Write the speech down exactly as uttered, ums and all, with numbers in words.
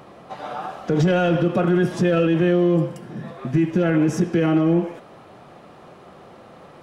Takže do Pardubic přijel Liviu Dieter Nesipianou.